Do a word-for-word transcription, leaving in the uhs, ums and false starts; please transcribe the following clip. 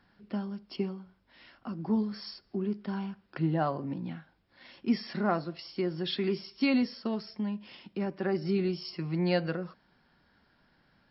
Летало тело, а голос, улетая, клял меня. И сразу все зашелестели сосны и отразились в недрах